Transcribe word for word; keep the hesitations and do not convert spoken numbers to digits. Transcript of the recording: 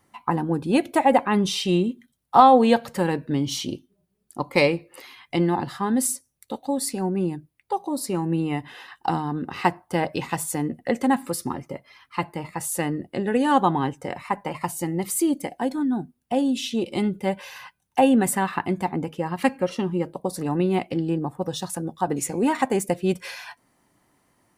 على مود يبتعد عن شيء أو يقترب من شيء. أوكي. النوع الخامس طقوس يومية، طقوس يومية حتى يحسن التنفس مالته، حتى يحسن الرياضة مالته، حتى يحسن نفسيته. I don't know، أي شيء أنت، أي مساحة أنت عندك إياها، فكر شنو هي الطقوس اليومية اللي المفروض الشخص المقابل يسويها حتى يستفيد